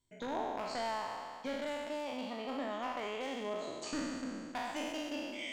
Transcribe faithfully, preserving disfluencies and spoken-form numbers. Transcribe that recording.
tú, o sea, yo creo que mis amigos me van a pedir el divorcio. Así.